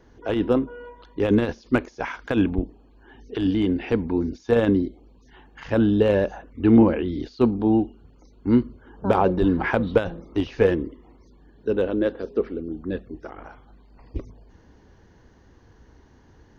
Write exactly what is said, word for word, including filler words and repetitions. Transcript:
أيضا يا ناس مكسح قلبه اللي نحبه إنساني خلى دموعي يصبوا بعد المحبة إجفاني. هذا غناتها الطفلة من البنات متاعها.